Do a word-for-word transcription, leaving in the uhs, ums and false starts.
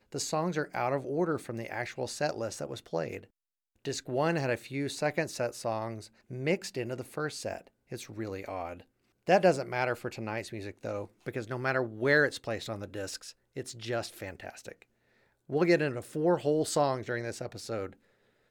the songs are out of order from the actual set list that was played. Disc one had a few second set songs mixed into the first set. It's really odd. That doesn't matter for tonight's music though, because no matter where it's placed on the discs, it's just fantastic. We'll get into four whole songs during this episode.